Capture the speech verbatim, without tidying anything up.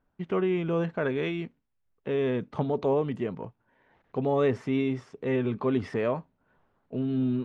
History lo descargué y eh, tomó todo mi tiempo. Como decís, el Coliseo, un,